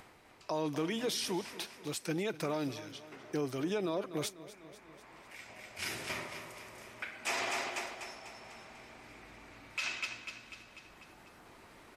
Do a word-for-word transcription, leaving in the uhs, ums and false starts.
El de l'illa sud les tenia taronges i el de l'illa nord les...